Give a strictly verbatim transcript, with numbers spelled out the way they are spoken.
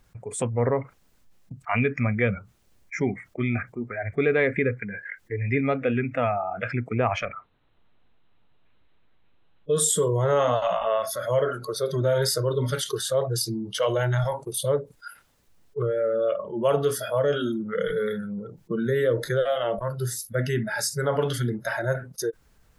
كورسات بره على النت مجانا. شوف كل يعني كل ده يفيدك في الاخر، لان دي الماده اللي انت داخل الكليه عشانها. بص، هو انا في حوار الكورسات وده لسه برضو ما خدتش كورسات، بس ان شاء الله يعني هاخد كورسات. و- وبرضو في حوار ال- الكليه وكده، انا برضو في باجي بحس ان انا برضو في الامتحانات